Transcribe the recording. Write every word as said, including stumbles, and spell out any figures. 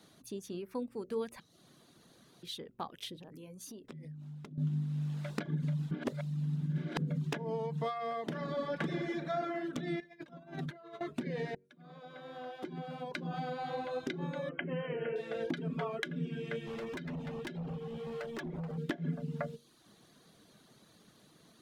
及其丰富多彩历史保持着联系。